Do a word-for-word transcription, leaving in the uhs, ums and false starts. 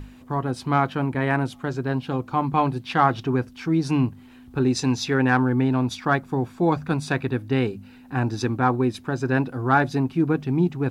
Protest march on Guyana's presidential compound charged with treason. Police in Suriname remain on strike for a fourth consecutive day, and Zimbabwe's president arrives in Cuba to meet with